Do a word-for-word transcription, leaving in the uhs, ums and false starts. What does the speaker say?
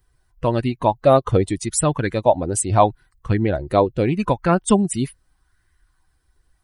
當一啲國家拒絕接收佢哋嘅國民嘅時候，佢未能夠對呢啲國家終止